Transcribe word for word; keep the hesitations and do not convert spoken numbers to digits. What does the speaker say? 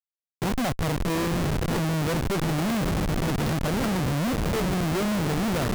una parte, un universo común, representaría millones de millones de vidas.